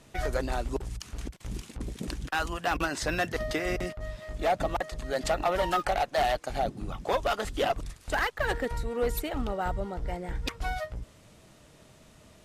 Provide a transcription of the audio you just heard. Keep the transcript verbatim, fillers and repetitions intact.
kaga na zo na zo da man sanar da ke ya kamata ta zancen auren nan kar a tsaya ya kasa gwiwa ko ba gaskiya ba to aka ka turo sai in ma baba magana